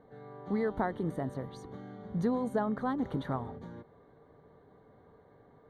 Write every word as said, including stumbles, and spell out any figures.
rear parking sensors, dual zone climate control,